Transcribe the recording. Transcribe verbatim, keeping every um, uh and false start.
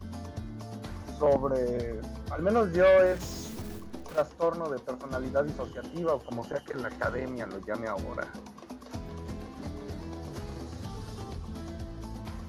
sobre, al menos yo, es trastorno de personalidad disociativa, o como sea que la academia lo llame ahora.